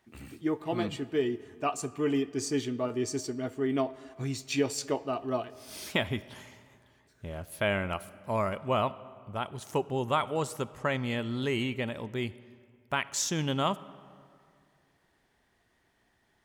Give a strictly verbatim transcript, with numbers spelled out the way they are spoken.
Your comment mm. should be, that's a brilliant decision by the assistant referee, not, oh, he's just got that right. Yeah, yeah, fair enough. All right, well, that was football. That was the Premier League, and it'll be back soon enough.